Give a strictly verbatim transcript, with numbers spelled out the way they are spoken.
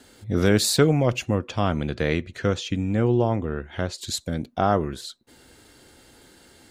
There's so much more time in the day because she no longer has to spend hours